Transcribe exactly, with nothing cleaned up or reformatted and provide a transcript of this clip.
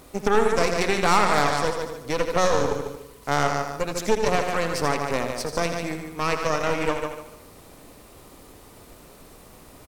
through, they get into our house, they get a code. Uh, but it's good to have friends like that. So thank you, Michael. I know you don't